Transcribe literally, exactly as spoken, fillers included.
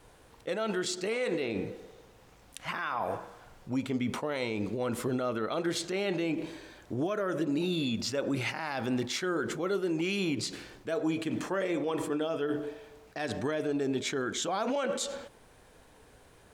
and understanding how we can be praying one for another, understanding what are the needs that we have in the church, what are the needs that we can pray one for another as brethren in the church. So I want